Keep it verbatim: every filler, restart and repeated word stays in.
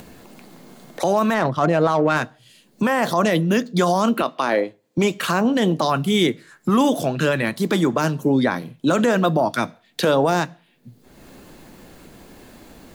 เพราะว่าแม่ของเขาเนี่ยเล่าว่าแม่เขาเนี่ยนึกย้อนกลับไปมีครั้งหนึ่งตอนที่ลูกของเธอเนี่ยที่ไปอยู่บ้านครูใหญ่แล้วเดินมาบอกกับเธอว่า